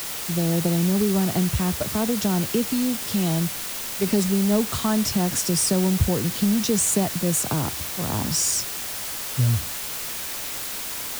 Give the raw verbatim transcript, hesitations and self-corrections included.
there that I know we want to unpack. But Father John, if you can, because we know context is so important, can you just set this up for us? Yeah.